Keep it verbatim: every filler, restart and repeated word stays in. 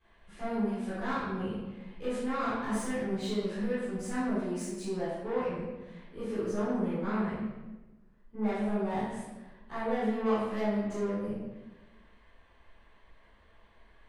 Finally forgotten me. If not, I certainly should have heard from some of you since you left Borton, if it was only mine. Nevertheless, I love you all very dearly.